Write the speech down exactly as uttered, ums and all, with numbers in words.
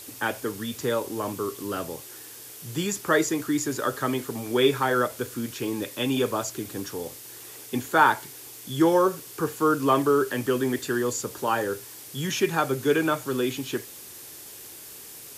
at the retail lumber level. These price increases are coming from way higher up the food chain than any of us can control. In fact, your preferred lumber and building materials supplier, you should have a good enough relationship